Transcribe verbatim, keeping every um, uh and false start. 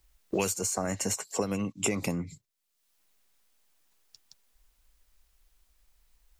was the scientist Fleming Jenkin.